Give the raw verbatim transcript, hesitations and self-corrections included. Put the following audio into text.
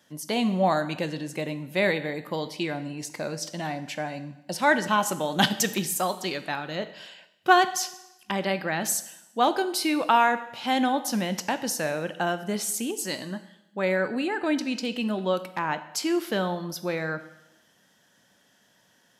and staying warm because it is getting very, very cold here on the East Coast, and I am trying as hard as possible not to be salty about it. But I digress. Welcome to our penultimate episode of this season, where we are going to be taking a look at two films where